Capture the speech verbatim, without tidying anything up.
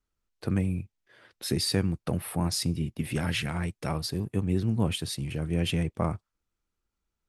Também, não sei se você é mu- tão fã assim de, de viajar e tal. Eu, eu mesmo gosto, assim. Já viajei aí pra,